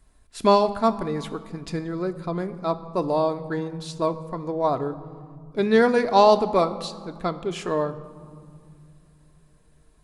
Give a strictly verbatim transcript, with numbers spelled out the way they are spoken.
Small companies were continually coming up the long green slope from the water, and nearly all the boats had come to shore.